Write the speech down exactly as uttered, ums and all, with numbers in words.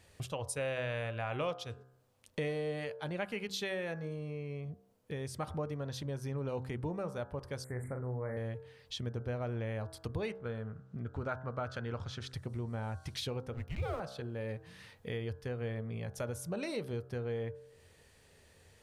שאתה רוצה להעלות ש... אני רק אגיד שאני אשמח מאוד אם אנשים יזינו לאוקיי בומר, זה הפודקאסט שיש לנו שמדבר על ארצות הברית, בנקודת מבט שאני לא חושב שתקבלו מהתקשורת הרגילה, של יותר מהצד השמאלי ויותר